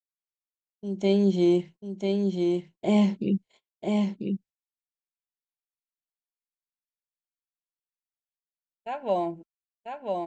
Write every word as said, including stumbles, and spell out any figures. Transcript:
Entendi, entendi. É, é. Tá bom, tá bom.